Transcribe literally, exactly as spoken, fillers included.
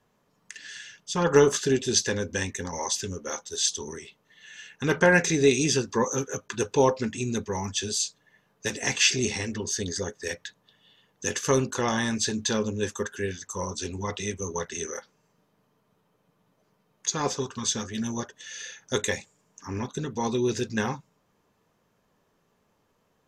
So I drove through to the Standard Bank and I asked them about this story. And apparently there is a, a department in the branches that actually handle things like that, that phone clients and tell them they've got credit cards and whatever, whatever. So I thought to myself, you know what, okay, I'm not going to bother with it now.